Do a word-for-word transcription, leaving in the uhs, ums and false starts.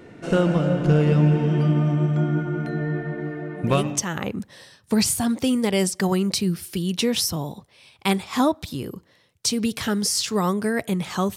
Make time for something that is going to feed your soul and help you to become stronger and healthier